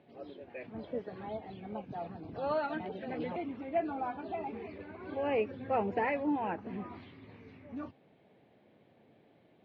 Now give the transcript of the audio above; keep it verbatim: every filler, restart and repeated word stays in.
มันคือจะไม่อันน้ำมันเจ้าหันเออมันเป็นอะไรที่อยู่ในนอราเขาแค่โอ้ยกล่องซ้ายกูหอด